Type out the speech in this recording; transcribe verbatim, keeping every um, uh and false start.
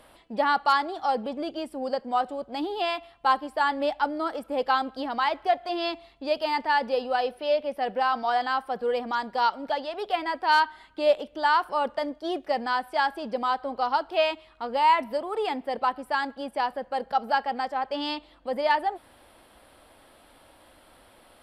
जहां पानी और बिजली की सहूलत मौजूद नहीं है, पाकिस्तान में अमन और इस्तेहकाम की हमायत करते हैं। ये कहना था जे यू आई फेयर के सरबराह मौलाना फजलुर रहमान का। उनका ये भी कहना था कि इख्तिलाफ और तनकीद करना सियासी जमातों का हक है। गैर ज़रूरी अंसर पाकिस्तान की सियासत पर कब्जा करना चाहते हैं। वज़ीर आज़म